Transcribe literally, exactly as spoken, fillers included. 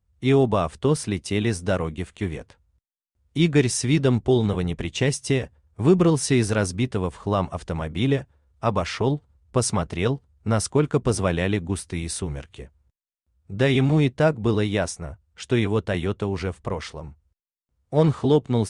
и оба авто слетели с дороги в кювет. Игорь с видом полного непричастия выбрался из разбитого в хлам автомобиля, обошел, посмотрел, насколько позволяли густые сумерки. Да ему и так было ясно, что его Тойота уже в прошлом. Он хлопнул